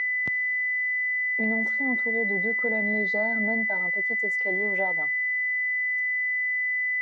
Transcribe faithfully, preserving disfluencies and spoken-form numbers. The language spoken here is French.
Une entrée entourée de deux colonnes légères mène par un petit escalier au jardin.